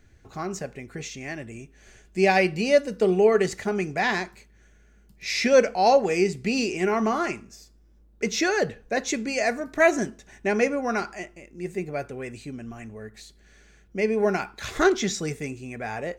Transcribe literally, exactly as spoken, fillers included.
concept in Christianity. The idea that the Lord is coming back should always be in our minds. It should. That should be ever present. Now, maybe we're not, you think about the way the human mind works. Maybe we're not consciously thinking about it,